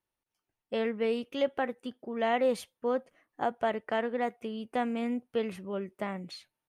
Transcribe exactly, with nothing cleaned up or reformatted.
El vehicle particular es pot aparcar gratuïtament pels voltants.